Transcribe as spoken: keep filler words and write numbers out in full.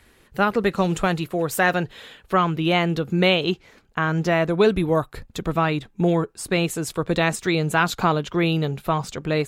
That'll become twenty-four seven from the end of May. And uh, there will be work to provide more spaces for pedestrians at College Green and Foster Place.